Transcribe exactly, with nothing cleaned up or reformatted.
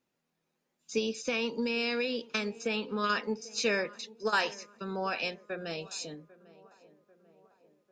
See Saint Mary and Saint Martin's Church, Blyth for more information.